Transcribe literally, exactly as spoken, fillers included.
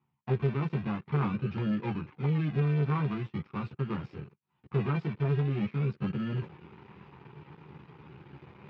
At Progressive dot com to join the over twenty-eight million drivers who trust Progressive. Progressive Casualty Insurance Company.